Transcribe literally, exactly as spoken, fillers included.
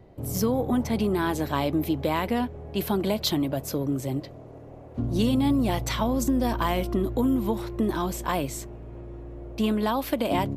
so unter die Nase reiben wie Berge, die von Gletschern überzogen sind. Jenen Jahrtausende alten Unwuchten aus Eis, die im Laufe der Erd